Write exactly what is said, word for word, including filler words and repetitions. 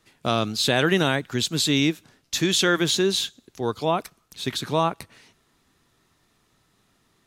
Um, Saturday night, Christmas Eve, two services, four o'clock, six o'clock.